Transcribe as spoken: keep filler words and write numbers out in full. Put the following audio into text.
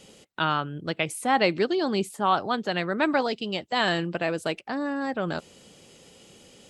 Um, like I said, I really only saw it once and I remember liking it then, but I was like, uh, I don't know.